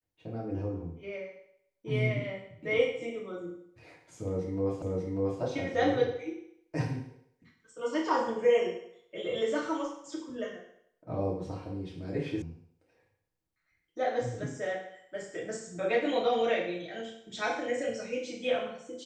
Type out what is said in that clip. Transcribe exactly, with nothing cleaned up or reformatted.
عشان اعملها لهم. ياه. ياه، ده ايه الطيبة دي؟ بس ما ما بص- ما بص- ما بوصلش على طيبة قلبك الفلوس. دي. بس ما وصلتش على الزلزال اللي اللي زخم مصر كلها. اه ما صحنيش، ما عرفش يصحى. لا بس بس بس بس بجد الموضوع مرعب يعني. انا مش مش عارفه الناس اللي ما صحيتش دي او ما حسيتش